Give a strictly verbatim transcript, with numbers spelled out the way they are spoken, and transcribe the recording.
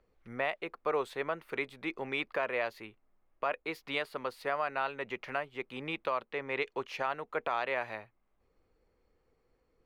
ਮੈਂ ਇੱਕ ਭਰੋਸੇਮੰਦ ਫਰਿੱਜ ਦੀ ਉਮੀਦ ਕਰ ਰਿਹਾ ਸੀ, ਪਰ ਇਸ ਦੀਆਂ ਸਮੱਸਿਆਵਾਂ ਨਾਲ ਨਜਿੱਠਣਾ ਯਕੀਨੀ ਤੌਰ 'ਤੇ ਮੇਰੇ ਉਤਸ਼ਾਹ ਨੂੰ ਘਟਾ ਰਿਹਾ ਹੈ।